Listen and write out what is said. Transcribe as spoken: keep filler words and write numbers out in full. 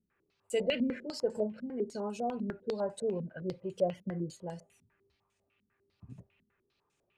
Ces deux défauts se comprennent et s'engendrent tour à tour, répliqua Stanislas.